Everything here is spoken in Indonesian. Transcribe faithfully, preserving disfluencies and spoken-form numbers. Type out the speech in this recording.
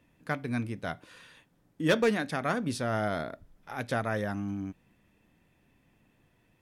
dekat dengan kita. Ya banyak cara, bisa acara yang